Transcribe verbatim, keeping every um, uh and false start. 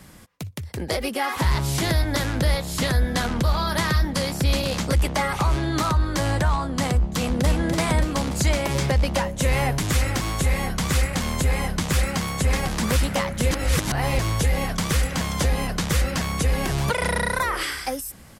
Baby got passion, ambition, 난 보란 듯이 Look at that 온몸으로 느끼는 내 몸짓 Baby got drip, drip, drip, drip, drip, drip, drip Baby got drip, drip, drip, drip, drip, drip Ace